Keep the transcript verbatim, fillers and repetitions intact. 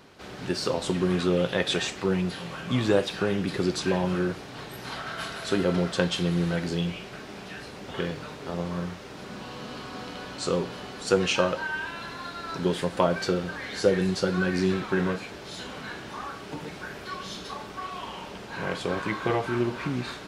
This also brings an extra spring. Use that spring because it's longer, so you have more tension in your magazine. Okay, um, so seven shot. It goes from five to seven inside the magazine, pretty much. Alright, so after you cut off your little piece,